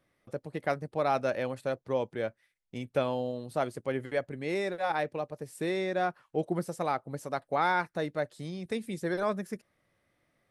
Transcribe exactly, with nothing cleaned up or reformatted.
Até porque cada temporada é uma história própria. Então, sabe, você pode ver a primeira, aí pular pra terceira, ou começar, sei lá, começar da quarta, ir pra quinta, enfim, você vê na ordem que você